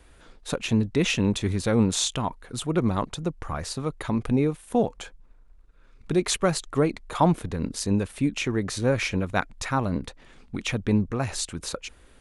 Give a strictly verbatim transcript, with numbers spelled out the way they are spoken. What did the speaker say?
such an addition to his own stock as would amount to the price of a company of foot, but expressed great confidence in the future exertion of that talent which had been blessed with such